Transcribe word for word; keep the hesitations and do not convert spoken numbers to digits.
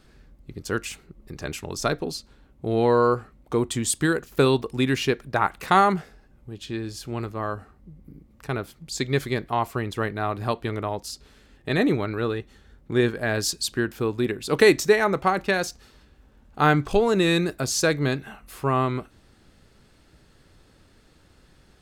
You can search Intentional Disciples or go to spirit filled leadership dot com, which is one of our kind of significant offerings right now to help young adults and anyone really live as spirit-filled leaders. Okay, today on the podcast, I'm pulling in a segment from